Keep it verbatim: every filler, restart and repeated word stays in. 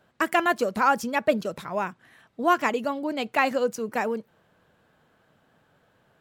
啊，敢若石头啊，真正变石头啊！我甲你讲，阮的钙好处，钙阮